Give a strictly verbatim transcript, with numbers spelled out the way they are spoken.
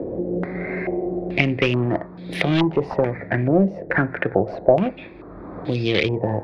And then find yourself a nice comfortable spot where you're either